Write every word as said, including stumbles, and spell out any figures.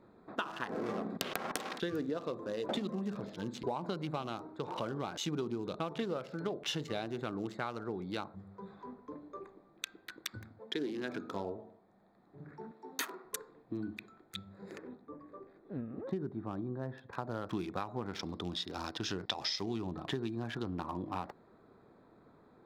大海的味道。这个也很肥，这个东西很神奇，黄色的地方呢就很软，稀不溜丢的。然后这个是肉，吃起来就像龙虾的肉一样。这个应该是膏，嗯。嗯，这个地方应该是它的嘴巴或者什么东西啊，就是找食物用的。这个应该是个囊啊。